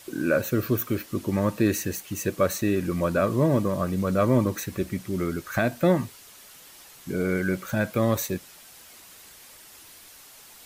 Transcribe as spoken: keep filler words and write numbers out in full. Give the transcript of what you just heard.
La seule chose que je peux commenter, c'est ce qui s'est passé le mois d'avant, dans les mois d'avant, donc c'était plutôt le, le printemps. Le, le printemps, c'est